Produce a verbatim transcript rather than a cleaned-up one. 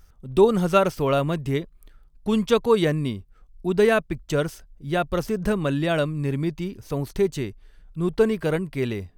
दोन हजार सोळा मध्ये कुंचको यांनी उदया पिक्चर्स या प्रसिद्ध मल्याळम निर्मिती संस्थेचे नूतनीकरण केले.